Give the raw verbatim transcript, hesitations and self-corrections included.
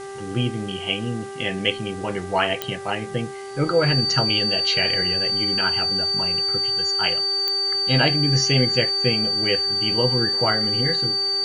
leaving me hanging and making me wonder why I can't buy anything, then go ahead and tell me in that chat area that you do not have enough money to purchase this item. And I can do the same exact thing with the level requirement here, so